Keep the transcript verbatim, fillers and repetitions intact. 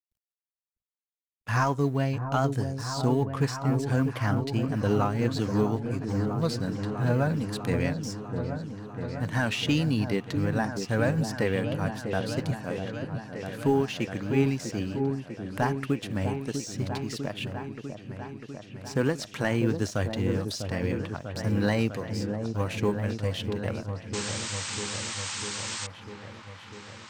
How the way others saw Kristen's home county and the lives of rural people wasn't her own experience, and how she needed to relax her own stereotypes about city folk before she could really see that which made the city special. So let's play with this idea of stereotypes and labels for a short meditation together.